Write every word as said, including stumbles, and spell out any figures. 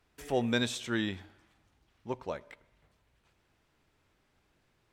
Full ministry look like?